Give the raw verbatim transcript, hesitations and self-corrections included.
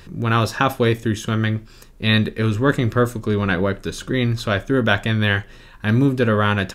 when I was halfway through swimming, and it was working perfectly when I wiped the screen, so I threw it back in there. I moved it around a